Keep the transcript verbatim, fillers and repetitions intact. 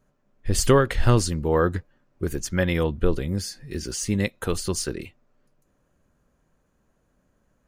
Historic Helsingborg, with its many old buildings, is a scenic coastal city.